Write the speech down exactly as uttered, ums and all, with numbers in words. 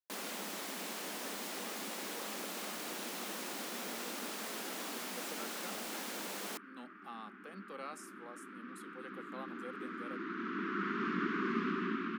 No a tento raz vlastne musím poďakovať chalanom z er dé em Garage.